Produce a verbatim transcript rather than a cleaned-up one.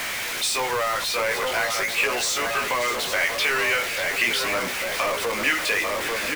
silver oxide, which actually kills superbugs, bacteria, keeps them uh, from mutating.